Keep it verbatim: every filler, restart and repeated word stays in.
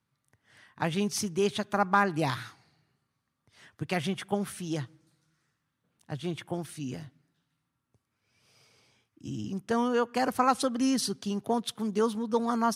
A gente se deixa trabalhar, porque a gente confia. A gente confia. E, então, eu quero falar sobre isso, que encontros com Deus mudam a nossa